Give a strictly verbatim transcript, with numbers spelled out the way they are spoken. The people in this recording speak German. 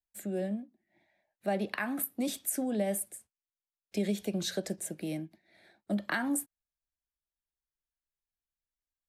fühlen, weil die Angst nicht zulässt, die richtigen Schritte zu gehen. Und Angst